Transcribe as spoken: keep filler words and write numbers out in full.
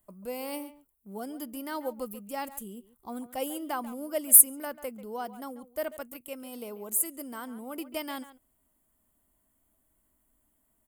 ಅಬ್ಬೇ! ಒಂದ್ ದಿನ ಒಬ್ಬ ವಿದ್ಯಾರ್ಥಿ ಅವ್ನ್ ಕೈಯಿಂದ ಮೂಗಲಿ ಸಿಂಬ್ಳ ತೆಗ್ದು ಅದ್ನ ಉತ್ತರಪತ್ರಿಕೆ ಮೇಲೆ ಒರ್ಸಿದ್ದನ್ನ ನೋಡಿದ್ದೆ ನಾನು.